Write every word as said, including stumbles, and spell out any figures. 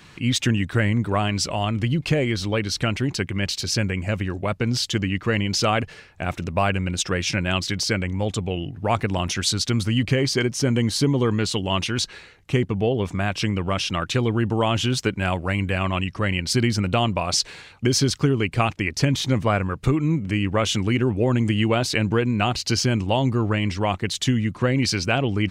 Eastern Ukraine grinds on. The U K is the latest country to commit to sending heavier weapons to the Ukrainian side. After the Biden administration announced it's sending multiple rocket launcher systems, the U K said it's sending similar missile launchers capable of matching the Russian artillery barrages that now rain down on Ukrainian cities in the Donbass. This has clearly caught the attention of Vladimir Putin, the Russian leader, warning the U S and Britain not to send longer-range rockets to Ukraine. He says that'll lead